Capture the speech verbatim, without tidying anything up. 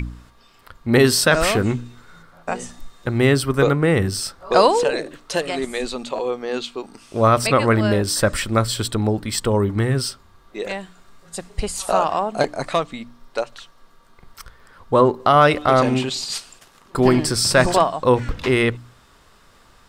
Mazeception. Oh. A maze within but, a maze. Well, oh, te technically yes. a maze on top of a maze, but well, that's Make not really work. Mazeception. That's just a multi-story maze. Yeah. yeah. It's a piss fart. Uh, I, I can't be that. Well, I am going to set what? up a